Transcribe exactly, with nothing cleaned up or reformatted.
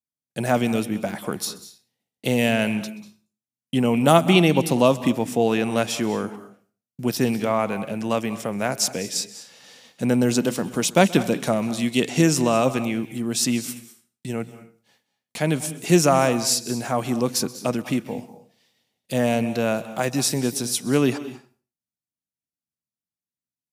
and having those be backwards. And, you know, not being able to love people fully unless you're within God and, and loving from that space. And then there's a different perspective that comes. You get his love and you you receive, you know, kind of his eyes and how he looks at other people. And uh, I just think that it's really